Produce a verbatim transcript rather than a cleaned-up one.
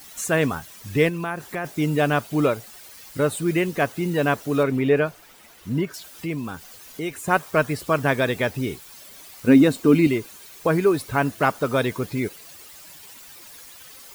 सयमा डेनमार्कका तीनजना पुलर र स्विडेनका तीनजना पुलर मिलेर मिक्स्ड टिममा एकसाथ प्रतिस्पर्धा गरेका थिए र यस टोलीले पहिलो स्थान प्राप्त गरेको थियो।